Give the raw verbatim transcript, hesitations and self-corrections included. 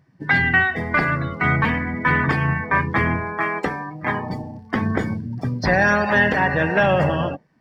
Tell me that you love